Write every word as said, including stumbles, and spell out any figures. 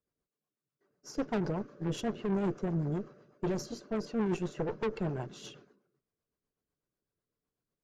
Cependant, le championnat est terminé et la suspension ne joue sur aucun match.